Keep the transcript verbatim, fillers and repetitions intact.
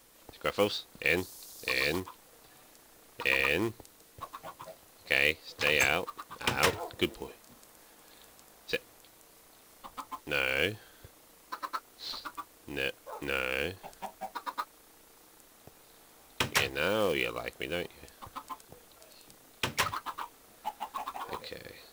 Squirrels, in, in, in. Okay, stay out, out. Good boy. Sit. No. No, no. You know you like me, don't you? Okay,